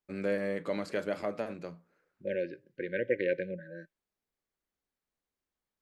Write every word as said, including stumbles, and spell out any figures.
¿Dónde, cómo es que has viajado tanto? Bueno, yo primero porque ya tengo una edad.